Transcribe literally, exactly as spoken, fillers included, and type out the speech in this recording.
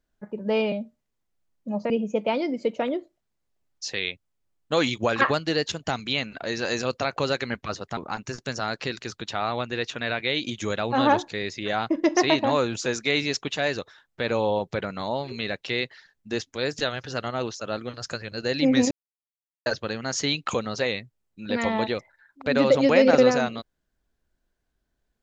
partir de, no sé, diecisiete años, dieciocho años. Sí. No, igual de Ah, One Direction también. Es, es otra cosa que me pasó. tam- Antes pensaba que el que escuchaba One Direction era gay y yo era uno de los ajá. que decía, sí, no, usted es gay y escucha eso. Pero, pero no, mira que después ya me empezaron a gustar algunas canciones de él y me sé Ujú. por ahí unas cinco, no sé, le pongo Ah, yo. yo, Pero te- son yo, te- yo buenas, o era, sea, no.